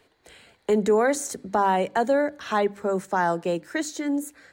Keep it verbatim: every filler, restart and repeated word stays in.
Endorsed by other high-profile gay Christians